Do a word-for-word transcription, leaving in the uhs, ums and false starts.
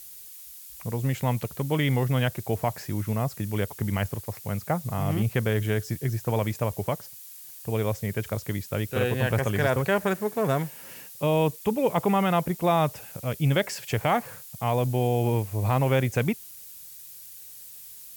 Rozmýšľam, tak to boli možno nejaké Kofaxy už u nás, keď boli ako keby majstrovstvá Slovenska na mm. Vínchebe, že existovala výstava Kofax. To boli vlastne ITčkarské výstavy, ktoré potom prestali existovať. To je nejaká skrátka, predpokladám? Uh, to bolo, ako máme napríklad Invex v Čechách, alebo v Hanoveri Cebit.